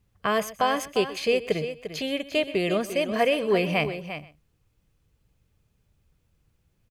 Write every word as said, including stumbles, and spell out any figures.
आसपास के क्षेत्र चीड़ के पेड़ों से भरे हुए हैं।